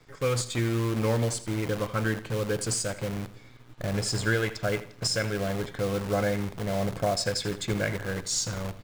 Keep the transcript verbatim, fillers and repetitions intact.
close to normal speed of one hundred kilobits a second, and this is really tight assembly language code running, you know, on a processor at two megahertz. So